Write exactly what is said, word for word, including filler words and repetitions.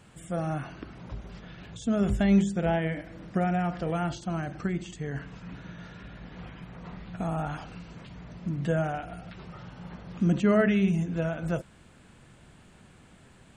Uh, some of the things that I brought out the last time I preached here. Uh, the majority, the the